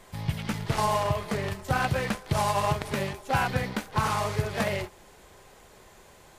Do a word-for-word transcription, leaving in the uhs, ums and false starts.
Dogs in traffic, dogs in traffic, how do they